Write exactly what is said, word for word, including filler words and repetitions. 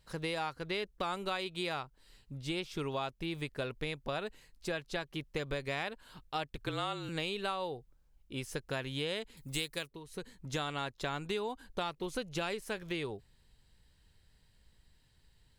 आखदे-आखदे तंग आई गेआ जे शुरुआती विकल्पें पर चर्चा कीते बगैर अटकलां नेईं लाओ। इस करियै जेकर तुस जाना चांह्‌दे ओ तां तुस जाई सकदे ओ।